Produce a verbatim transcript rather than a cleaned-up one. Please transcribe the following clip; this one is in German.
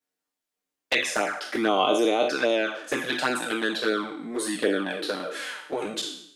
Exakt, genau. Also der hat äh, sehr viele Tanzelemente, Musikelemente und